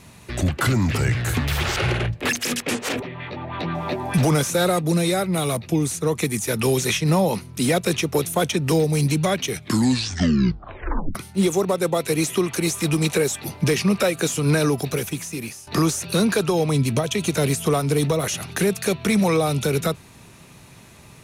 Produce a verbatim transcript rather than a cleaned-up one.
cu cântec. Bună seara, bună iarna la Puls Rock, ediția douăzeci și nouă. Iată ce pot face două mâini dibace. Plus două. E vorba de bateristul Cristi Dumitrescu. Deci nu tai că sunt Nelu cu prefix Iris. Plus încă două mâini dibace, chitaristul Andrei Bălașa. Cred că primul l-a întărâtat